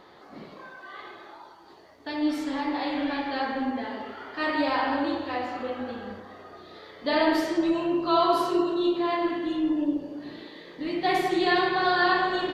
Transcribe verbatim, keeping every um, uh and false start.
Tangisan air mata bunda, karya Monica Subenting. Dalam senyum kau sembunyikan regimu, derita siang malam